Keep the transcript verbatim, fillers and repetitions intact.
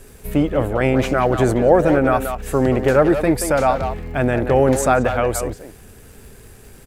feet of range now, which is more than enough for me to get everything set up and then go inside the house.